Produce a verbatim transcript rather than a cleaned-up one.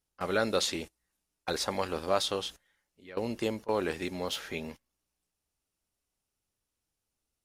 hablando así, alzamos los vasos y a un tiempo les dimos fin.